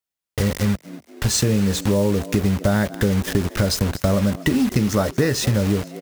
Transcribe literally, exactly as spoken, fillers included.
in, in pursuing this role of giving back, going through the personal development, doing things like this. You know, you're